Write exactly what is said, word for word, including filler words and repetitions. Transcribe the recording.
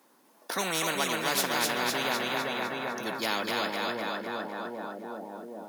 พรุ่งนี้มันวันหยุดราชการหรือยังหยุดยาวด้วย